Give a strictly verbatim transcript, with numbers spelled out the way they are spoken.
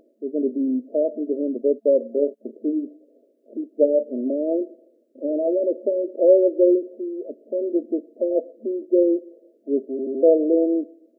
We're going to be talking to him about that book, so please keep that in mind. And I want to thank all of those who attended this past Tuesday with Lynn